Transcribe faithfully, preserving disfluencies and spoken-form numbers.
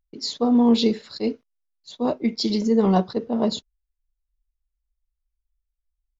soit mangé frais, soit utilisé dans la préparation.